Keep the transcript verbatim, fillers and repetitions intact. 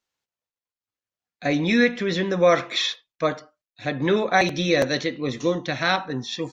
I knew it was in the works, but had no idea that it was going to happen so